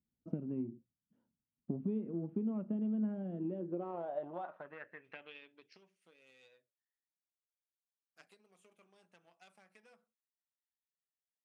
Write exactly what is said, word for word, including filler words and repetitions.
مصر دي. وفي وفي نوع تاني منها اللي هي الزراعة الواقفة ديت، انت ب- بتشوف آه، اكن ماسورة المايه انت موقفها كده،